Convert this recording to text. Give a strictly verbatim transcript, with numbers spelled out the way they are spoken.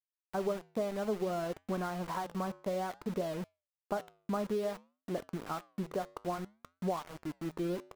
I won't say another word when I have had my say out today. But, my dear, let me ask you just once, why did you do it?